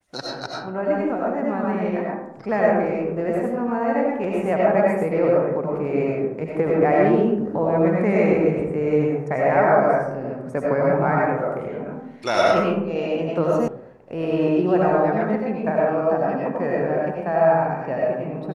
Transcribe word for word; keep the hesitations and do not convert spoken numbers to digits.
Monolito de madera, claro que debe ser una madera que sea para exterior, porque este, ahí obviamente este, cae agua, se se puede mojar y aquello, ¿no? Claro. Eh, entonces, eh, y bueno, obviamente pintarlo también, porque de verdad que está, ya tiene mucho